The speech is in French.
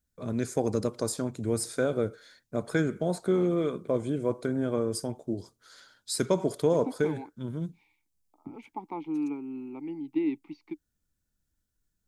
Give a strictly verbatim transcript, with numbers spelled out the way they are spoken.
un effort d'adaptation qui doit se faire. euh, Et après, je pense que ta vie va tenir euh, son cours. Je sais pas pour toi, après. Exactement. Mhm. Je partage le- la même idée, puisque